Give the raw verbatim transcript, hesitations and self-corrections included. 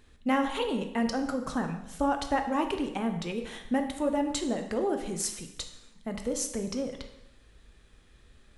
Now Henny and Uncle Clem thought that Raggedy Andy meant for them to let go of his feet, and this they did.